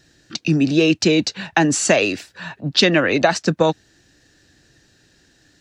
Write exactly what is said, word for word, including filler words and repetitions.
humiliated and safe. Generally, that's the book.